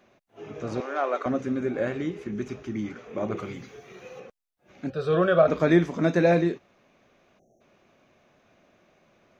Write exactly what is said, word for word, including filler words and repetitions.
انتظروني على قناة النادي الأهلي في البيت الكبير بعد قليل. انتظروني بعد قليل في قناة الأهلي.